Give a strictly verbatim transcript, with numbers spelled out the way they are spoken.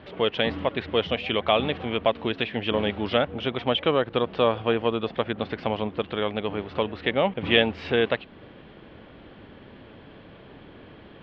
społeczeństwa, tych społeczności lokalnych. W tym wypadku jesteśmy w Zielonej Górze. Grzegorz Maćkowiak, doradca wojewody do spraw jednostek samorządu terytorialnego województwa lubuskiego, więc taki